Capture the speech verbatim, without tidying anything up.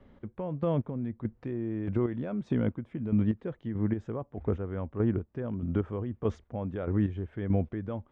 Pendant qu'on écoutait Joe Williams, il y a eu un coup de fil d'un auditeur qui voulait savoir pourquoi j'avais employé le terme d'euphorie postprandiale. Oui, j'ai fait mon pédant